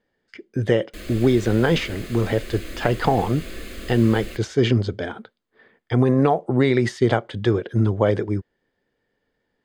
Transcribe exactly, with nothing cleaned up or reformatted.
that we as a nation will have to take on and make decisions about. And we're not really set up to do it in the way that we